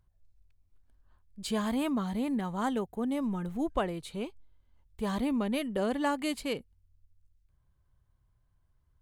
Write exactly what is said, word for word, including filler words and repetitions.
જ્યારે મારે નવા લોકોને મળવું પડે છે ત્યારે મને ડર લાગે છે.